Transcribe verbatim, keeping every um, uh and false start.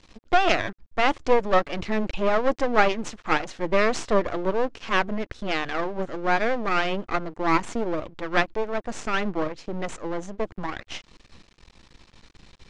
There! Beth did look and turned pale with delight and surprise, for there stood a little cabinet piano with a letter lying on the glossy lid, directed like a signboard to Miss Elizabeth March.